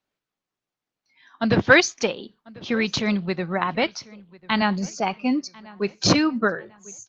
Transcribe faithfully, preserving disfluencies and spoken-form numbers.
On the first day, he returned with a rabbit, and on the second, with two birds.